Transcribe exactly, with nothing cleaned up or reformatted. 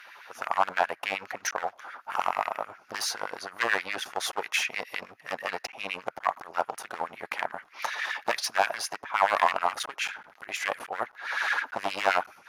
with automatic gain control. Uh, this uh, is a very useful switch in, in, in attaining the proper level to go into your camera. Next to that is the power on and off switch. Pretty straightforward. The uh,